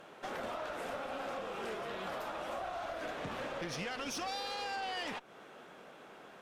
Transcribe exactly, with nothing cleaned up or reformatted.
Is Januzaj!